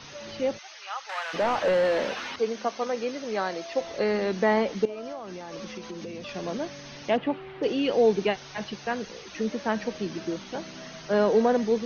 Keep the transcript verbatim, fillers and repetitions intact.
Şey yaparım ya bu arada. E, senin kafana gelirim yani. Çok e, be, beğeniyorum yani bu şekilde yaşamanı. Ya çok da iyi oldu gerçekten. Çünkü sen çok iyi gidiyorsun. E, umarım bozuk